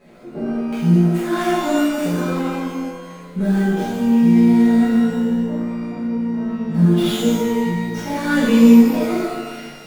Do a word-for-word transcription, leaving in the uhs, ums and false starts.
凭在荒草满天，那是家里面